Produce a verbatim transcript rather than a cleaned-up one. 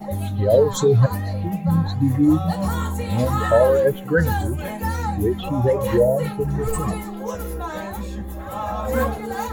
We also have Stephen's disease and R S Granger, which he had drawn from the tent.